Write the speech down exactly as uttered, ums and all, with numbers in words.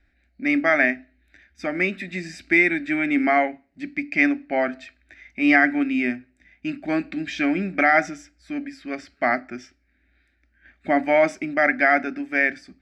nem balé. Somente o desespero de um animal de pequeno porte, em agonia, enquanto um chão em brasas sob suas patas. Com a voz embargada do verso,